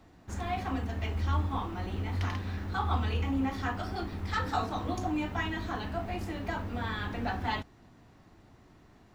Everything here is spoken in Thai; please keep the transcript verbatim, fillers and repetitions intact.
ใช่ค่ะมันจะเป็นข้าวหอมมะลินะคะข้าวหอมมะลิอันนี้นะคะก็คือข้ามเขาสองลูกตรงนี้ไปนะคะแล้วก็ไปซื้อกลับมาเป็นแบบแฟน